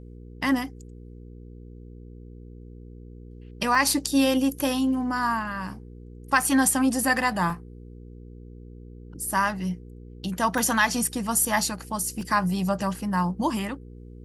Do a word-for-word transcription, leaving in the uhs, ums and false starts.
É, né? Eu acho que ele tem uma fascinação em desagradar, sabe? Então, personagens que você achou que fosse ficar vivo até o final morreram.